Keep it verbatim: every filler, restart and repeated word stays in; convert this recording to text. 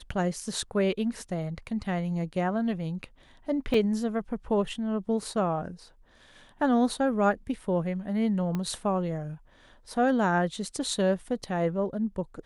place the square inkstand containing a gallon of ink and pens of a proportionable size, and also right before him an enormous folio, so large as to serve for table and book